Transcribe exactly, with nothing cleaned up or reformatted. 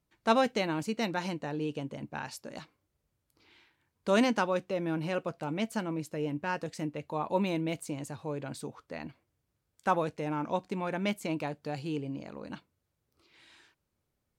Tavoitteena on siten vähentää liikenteen päästöjä. Toinen tavoitteemme on helpottaa metsänomistajien päätöksentekoa omien metsiensä hoidon suhteen. Tavoitteena on optimoida metsien käyttöä hiilinieluina.